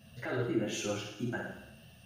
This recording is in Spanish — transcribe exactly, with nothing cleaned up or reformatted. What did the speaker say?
Pescados diversos y para